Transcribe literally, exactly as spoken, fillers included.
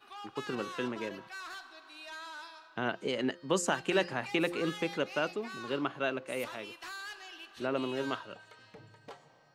من كتر ما الفيلم جامد. آه يعني بص هحكي لك هحكي لك ايه الفكرة بتاعته من غير ما احرق لك اي حاجة. لا لا من غير ما احرق.